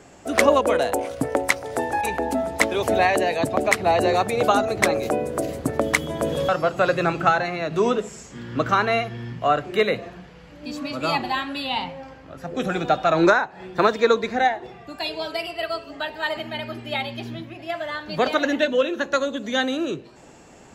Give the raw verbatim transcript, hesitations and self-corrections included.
दुखा हुआ पड़ा है, तेरे को खिलाया जाएगा, पक्का खिलाया जाएगा, अभी नहीं बाद में खिलाएंगे। और व्रत वाले दिन हम खा रहे हैं दूध, मखाने और केले, किशमिश भी है, बादाम भी है, सब कुछ थोड़ी बताता रहूंगा, समझ के लोग दिख रहा है। तू कहीं बोलता है कि तेरे को व्रत वाले दिन मैंने कुछ दिया नहीं, किशमिश भी दिया, बादाम भी दिया। व्रत वाले दिन तो बोल ही नहीं सकता कोई कुछ दिया नहीं।